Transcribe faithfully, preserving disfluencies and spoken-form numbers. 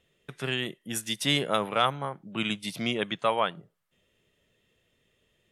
Некоторые из детей Авраама были детьми обетования.